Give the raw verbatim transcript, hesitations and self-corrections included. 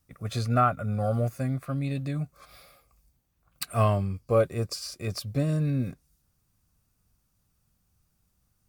which is not a normal thing for me to do. Um, but it's it's been